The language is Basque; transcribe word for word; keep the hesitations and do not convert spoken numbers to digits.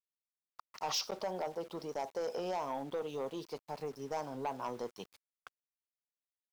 Askotan galdetu didate ea ondoriorik ekarri didan lan aldetik.